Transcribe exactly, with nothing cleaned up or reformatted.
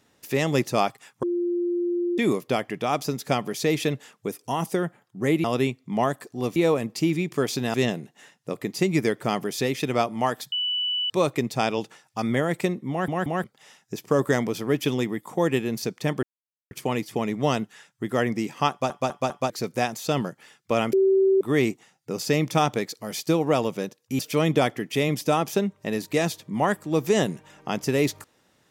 Family Talk, two of Doctor Dobson's conversation with author, radio Mark Levio and T V personality Vin. They'll continue their conversation about Mark's book entitled American Mark Mark Mark. This program was originally recorded in September twenty twenty-one regarding the hot butt butt butt butts of that summer, but I'm agree those same topics are still relevant. Each join Doctor James Dobson and his guest Mark Levin on today's